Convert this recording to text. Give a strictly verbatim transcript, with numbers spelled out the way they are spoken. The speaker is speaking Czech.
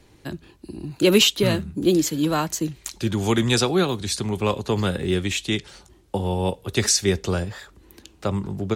jeviště, hmm. mění se diváci. Ty důvody mě zaujalo, když jste mluvila o tom jevišti, o, o těch světlech. Tam vůbec